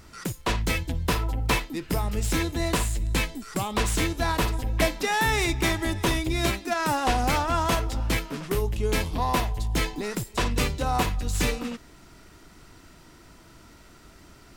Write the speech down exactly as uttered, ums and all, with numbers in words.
They promise you this, promise you that, they take everything you've got, and broke your heart, left in the dark to sing.